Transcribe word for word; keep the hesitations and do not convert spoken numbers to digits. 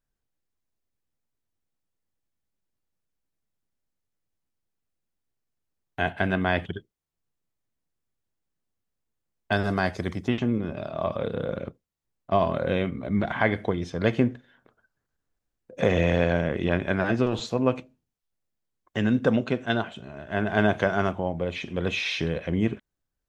انا معاك انا معاك ريبيتيشن اه, آه آه، حاجه كويسه، لكن آه يعني انا عايز اوصل لك ان انت ممكن، انا انا انا ك- انا كو- بلاش بلاش امير.